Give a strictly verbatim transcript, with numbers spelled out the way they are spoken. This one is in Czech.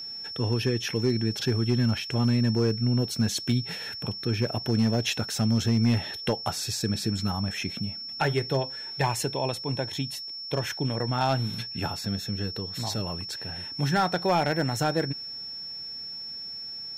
toho, že je člověk dvě, tři hodiny naštvaný nebo jednu noc nespí, protože a poněvadž, tak samozřejmě to asi si myslím známe všichni. A je to, dá se to alespoň tak říct, trošku normální. Já si myslím, že je to zcela no. lidské. Možná taková rada na závěr.